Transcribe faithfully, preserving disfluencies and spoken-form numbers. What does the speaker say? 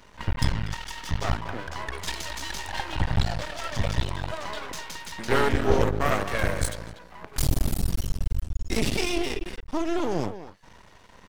Dirty Water Podcast. Hold on.